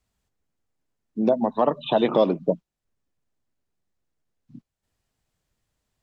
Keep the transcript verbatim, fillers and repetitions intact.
لا، ما اتفرجتش عليه خالص ده.